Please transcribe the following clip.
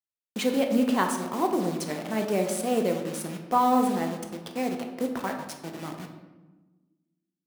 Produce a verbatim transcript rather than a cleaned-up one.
We shall be at Newcastle all the winter, and I dare say there will be some balls, and I will take care to get good partners for them all."